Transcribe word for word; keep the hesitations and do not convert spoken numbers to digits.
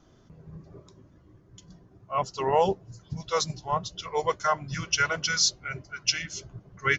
After all, who doesn't want to overcome new challenges and achieve great